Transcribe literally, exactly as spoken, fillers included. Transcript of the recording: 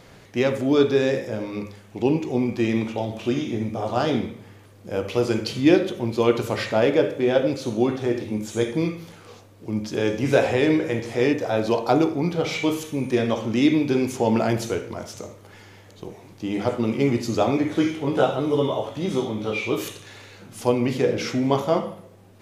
Der wurde ähm, rund um den Grand Prix in Bahrain äh, präsentiert und sollte versteigert werden zu wohltätigen Zwecken. Und äh, dieser Helm enthält also alle Unterschriften der noch lebenden Formel eins Weltmeister. So, die hat man irgendwie zusammengekriegt, unter anderem auch diese Unterschrift von Michael Schumacher.